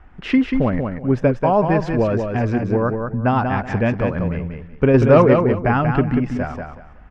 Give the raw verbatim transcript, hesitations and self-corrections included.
chief point was that all this was, as it were, not accidental in me, but as though it were bound to be so.